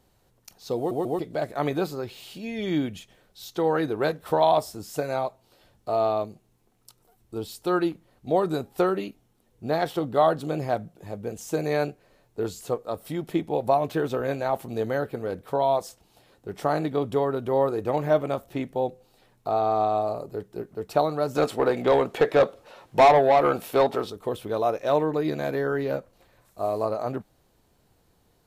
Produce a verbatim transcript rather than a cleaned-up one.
So we're, we're, we're back. I mean, this is a huge story. The Red Cross has sent out, um, there's thirty, more than thirty National Guardsmen have, have been sent in. There's a few people, volunteers are in now from the American Red Cross. They're trying to go door to door. They don't have enough people. Uh, they're, they're, they're telling residents where they can go and pick up bottled water and filters. Of course, we got a lot of elderly in that area, uh, a lot of under.